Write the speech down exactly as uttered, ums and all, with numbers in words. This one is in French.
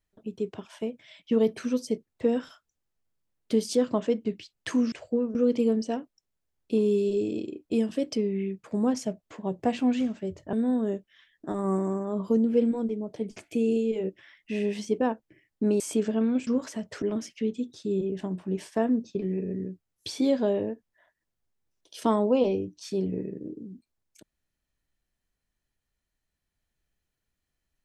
était parfait, j'aurais toujours cette peur de se dire qu'en fait, depuis toujours, toujours été comme ça. Et, et en fait, euh, pour moi, ça pourra pas changer, en fait. Vraiment, euh, un renouvellement des mentalités, euh, je, je sais pas. Mais c'est vraiment toujours ça, toute l'insécurité qui est, enfin, pour les femmes, qui est le, le pire, euh, enfin, ouais, qui est le,